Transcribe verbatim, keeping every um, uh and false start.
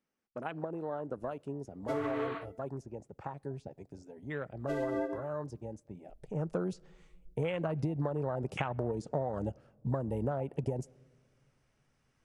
But I moneylined the Vikings. I moneylined the Vikings against the Packers. I think this is their year. I moneylined the Browns against the uh, Panthers. And I did moneyline the Cowboys on Monday night against